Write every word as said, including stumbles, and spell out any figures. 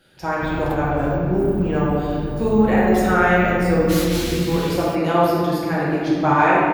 Times you don't have enough foo you know, food at the time, and so you resort to something else and just kinda get you by.